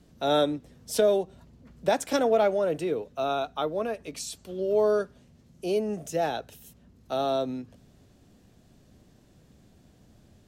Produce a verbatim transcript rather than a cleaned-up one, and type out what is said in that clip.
Um, so that's kind of what I want to do. Uh, I want to explore in depth um,